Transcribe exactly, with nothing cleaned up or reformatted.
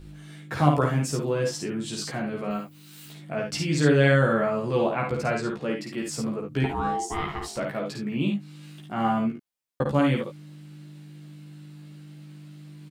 comprehensive list. It was just kind of a, a teaser there, or a little appetizer plate to get some of the big ones that stuck out to me. Um, there are plenty of